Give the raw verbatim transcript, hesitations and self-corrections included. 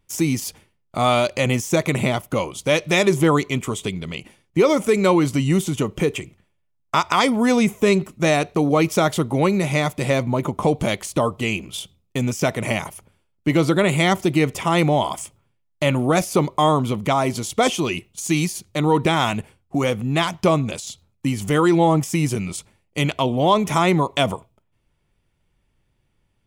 cease uh, and his second half goes. That That is very interesting to me. The other thing, though, is the usage of pitching. I, I really think that the White Sox are going to have to have Michael Kopech start games in the second half because they're going to have to give time off and rest some arms of guys, especially Cease and Rodon, who have not done this these very long seasons in a long time or ever.